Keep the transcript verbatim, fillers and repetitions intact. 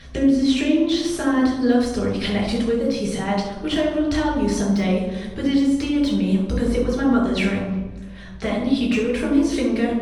"There is a strange, sad love story connected with it," he said, "which I will tell you some day, but it is dear to me because it was my mother's ring." Then he drew it from his finger